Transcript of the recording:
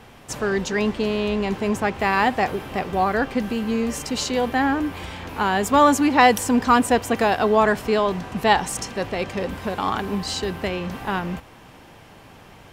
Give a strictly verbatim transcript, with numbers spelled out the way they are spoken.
For drinking and things like that, that, that water could be used to shield them. Uh, as well as we've had some concepts like a, a water-filled vest that they could put on should they um,